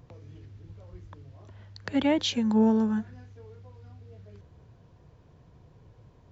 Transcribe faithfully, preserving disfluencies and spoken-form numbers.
горячие головы